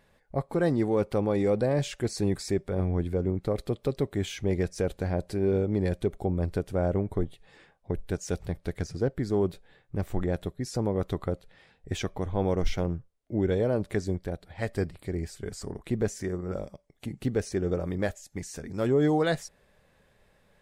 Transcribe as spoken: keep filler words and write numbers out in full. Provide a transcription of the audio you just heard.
Akkor ennyi volt a mai adás, köszönjük szépen, hogy velünk tartottatok, és még egyszer tehát minél több kommentet várunk, hogy hogy tetszett nektek ez az epizód, ne fogjátok vissza magatokat, és akkor hamarosan újra jelentkezünk, tehát a hetedik részről szóló kibeszélővel, kibeszélővel ami Matt Smith szerint nagyon jó lesz.